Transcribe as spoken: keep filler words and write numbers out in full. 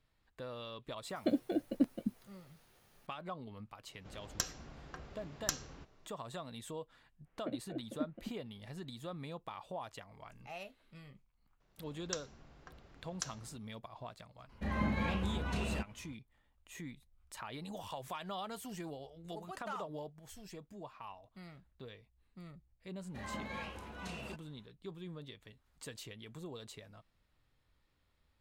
的表象，嗯，把让我们把钱交出去。但但就好像你说，到底是李专骗你，还是李专没有把话讲完？哎、欸，嗯，我觉得通常是没有把话讲完，那你也不想去去查验，你我好烦哦、喔，那数学我我看不懂，我数学不好，嗯，对，嗯，哎、欸，那是你的钱，又不是你的，又不是运分姐的钱，也不是我的钱呢、啊。